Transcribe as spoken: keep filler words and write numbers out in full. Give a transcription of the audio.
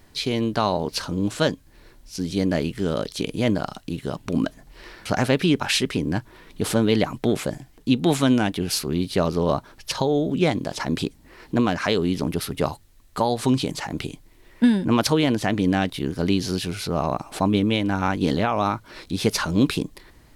签到成分之间的一个检验的一个部门。说 F I P 把食品呢又分为两部分，一部分呢就是属于叫做抽验的产品，那么还有一种就是叫高风险产品。嗯，那么抽验的产品呢，举个例子就是说方便面啊、饮料啊、一些成品。